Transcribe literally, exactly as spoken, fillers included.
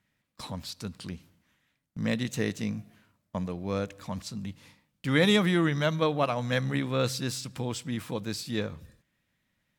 constantly. Meditating on the Word constantly. Do any of you remember what our memory verse is supposed to be for this year?